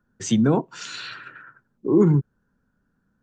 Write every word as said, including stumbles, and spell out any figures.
Si no, uh,